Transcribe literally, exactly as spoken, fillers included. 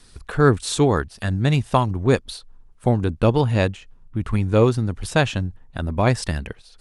with curved swords and many thonged whips, formed a double hedge between those in the procession and the bystanders.